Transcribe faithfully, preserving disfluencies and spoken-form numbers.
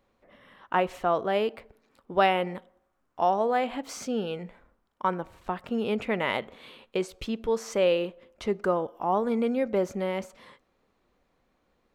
I felt like when all I have seen on the fucking internet is people say to go all in in your business,